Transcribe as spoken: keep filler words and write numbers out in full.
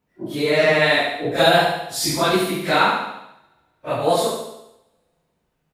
que é o cara se qualificar para boss